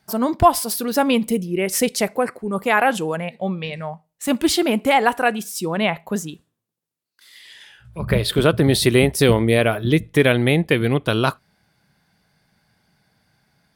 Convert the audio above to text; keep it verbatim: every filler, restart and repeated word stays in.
Non posso assolutamente dire se c'è qualcuno che ha ragione o meno. Semplicemente è la tradizione, è così. Ok, scusatemi il silenzio, mi era letteralmente venuta la